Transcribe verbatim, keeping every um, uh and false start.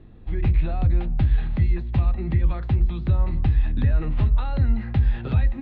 Für die Klage, wie es warten, wir wachsen zusammen, lernen von allen, reißen